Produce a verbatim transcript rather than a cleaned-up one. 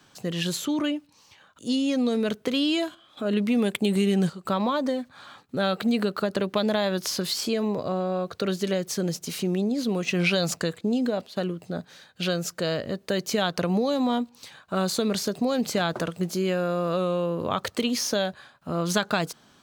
режиссурой. И номер три – любимая книга Ирины Хакамады. Книга, которая понравится всем, кто разделяет ценности феминизма. Очень женская книга, абсолютно женская. Это «Театр Моэма», Сомерсет Моэм театр, где актриса в закате